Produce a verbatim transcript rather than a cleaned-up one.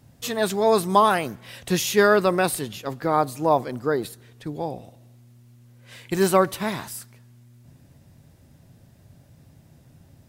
as well as mine to share the message of God's love and grace to all. It is our task